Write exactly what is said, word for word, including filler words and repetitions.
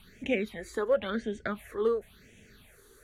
Occasion several doses of flu